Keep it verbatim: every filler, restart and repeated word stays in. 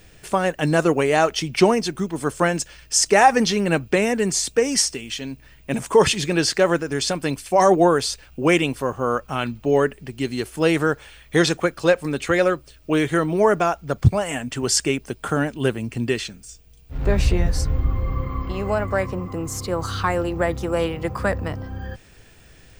find another way out. She joins a group of her friends scavenging an abandoned space station. And of course, she's going to discover that there's something far worse waiting for her on board. To give you a flavor, here's a quick clip from the trailer where you hear more about the plan to escape the current living conditions. There she is. You want to break in and steal highly regulated equipment.